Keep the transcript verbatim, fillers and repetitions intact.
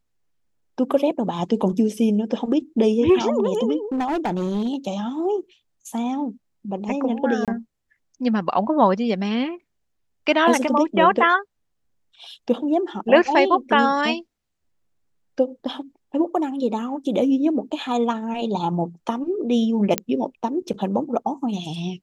Tôi có rep đâu bà, tôi còn chưa xin nữa, tôi không biết đi hay không. Nè tôi biết nói bà nè, trời ơi. Sao? Bà thấy anh có đi không? Nhưng mà ổng có vội chứ vậy má. Cái đó Ê, là cái mấu chốt đó. Tôi không dám hỏi. Lướt Facebook coi. Tôi, tôi không, Facebook có đăng gì đâu, chỉ để duy nhất một cái highlight là một tấm đi du lịch với một tấm chụp hình bóng rổ thôi à.